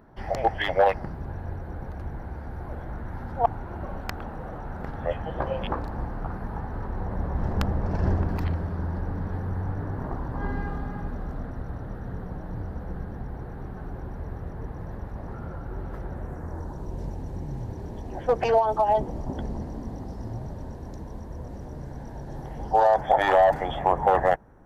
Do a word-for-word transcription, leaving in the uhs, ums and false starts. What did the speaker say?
I'm with V one. For V one, go ahead. We're on to the office for equipment.